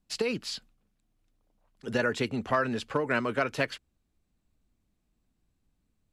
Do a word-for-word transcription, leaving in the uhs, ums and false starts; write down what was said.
states that are taking part in this program. I got a text